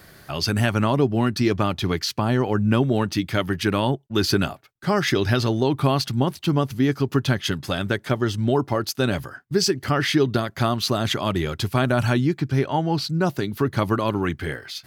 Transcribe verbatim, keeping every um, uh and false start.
and have an auto warranty about to expire or no warranty coverage at all? Listen up. CarShield has a low-cost month-to-month vehicle protection plan that covers more parts than ever. Visit carshield dot com slash audio to find out how you could pay almost nothing for covered auto repairs.